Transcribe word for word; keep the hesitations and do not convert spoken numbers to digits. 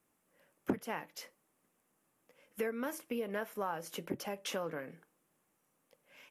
Protect. There must be enough laws to protect children.